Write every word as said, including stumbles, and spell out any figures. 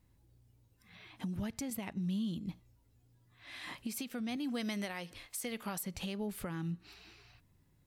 And what does that mean? You see, for many women that I sit across the table from,